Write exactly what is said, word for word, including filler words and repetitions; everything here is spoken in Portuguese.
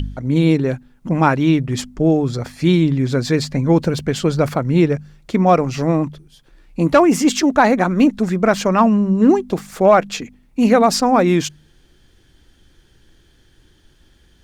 família, com marido, esposa, filhos, às vezes tem outras pessoas da família que moram juntos. Então existe um carregamento vibracional muito forte em relação a isso.